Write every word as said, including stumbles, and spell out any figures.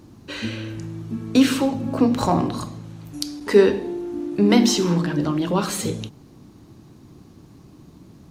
Il faut comprendre que même si vous vous regardez dans le miroir, c'est